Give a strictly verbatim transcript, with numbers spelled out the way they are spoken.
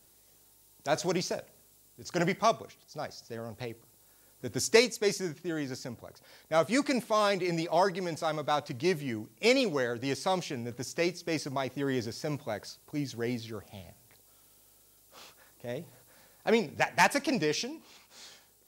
That's what he said. It's going to be published. It's nice. It's there on paper. That the state space of the theory is a simplex. Now, if you can find in the arguments I'm about to give you anywhere the assumption that the state space of my theory is a simplex, please raise your hand. Okay? I mean, that, that's a condition.